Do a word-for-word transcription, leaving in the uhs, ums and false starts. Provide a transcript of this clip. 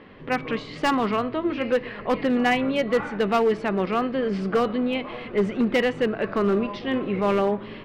sprawczość samorządom, żeby o tym najmie decydowały samorządy zgodnie z interesem ekonomicznym i wolą